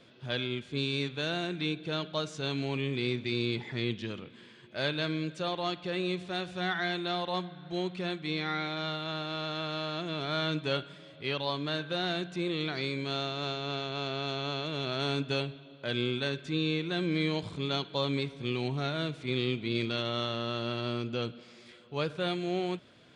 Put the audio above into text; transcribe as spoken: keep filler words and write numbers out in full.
هل في ذلك قسم لذي حجر ألم تر كيف فعل ربك بعاد إرم ذات العماد التي لم يخلق مثلها في البلاد وثمود